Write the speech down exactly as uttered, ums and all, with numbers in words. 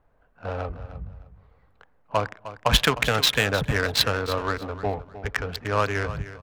Um, I, I still can't stand up here and say that I've written them all, because the idea of